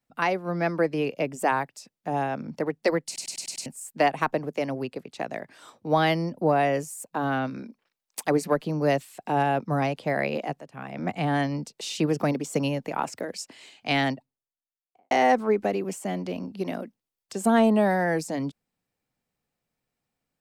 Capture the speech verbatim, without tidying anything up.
I remember the exact, um, there were there were two incidents that happened within a week of each other. One was um, I was working with uh, Mariah Carey at the time, and she was going to be singing at the Oscars. And everybody was sending, you know, designers and